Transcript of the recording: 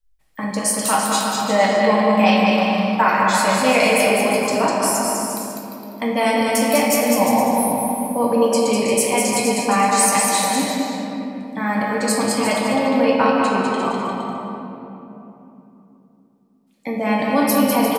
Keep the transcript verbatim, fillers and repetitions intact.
And just to touch the wrong again back. So here it is awarded to us. And then to get to more, what we need to do is head to the badge section. And we just want to head all the way up to the top. And then once we've headed